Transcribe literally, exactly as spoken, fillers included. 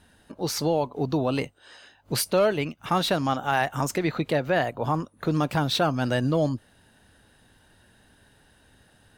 och svag och dålig. Och Sterling, han känner man, äh, han ska vi skicka iväg och han kunde man kanske använda i någon